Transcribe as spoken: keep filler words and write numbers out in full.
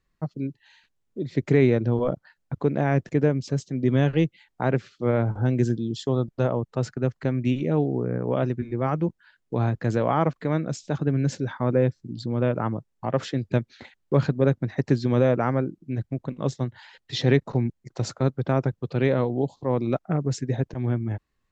في الفكرية، اللي هو أكون قاعد كده مسيستم دماغي، عارف آه، هنجز الشغل ده أو التاسك ده في كام دقيقة و- وأقلب اللي بعده وهكذا. وأعرف كمان أستخدم الناس اللي حواليا في زملاء العمل. معرفش أنت واخد بالك من حتة زملاء العمل، إنك ممكن أصلا تشاركهم التاسكات بتاعتك بطريقة أو بأخرى ولا لأ؟ بس دي حتة مهمة يعني.